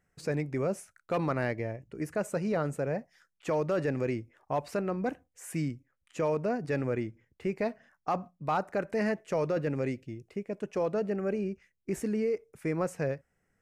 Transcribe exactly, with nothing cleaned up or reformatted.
सैनिक दिवस कब मनाया गया है? तो इसका सही आंसर है चौदह जनवरी, ऑप्शन नंबर सी, चौदह जनवरी। ठीक है, अब बात करते हैं चौदह जनवरी की। ठीक है, तो चौदह जनवरी इसलिए फेमस है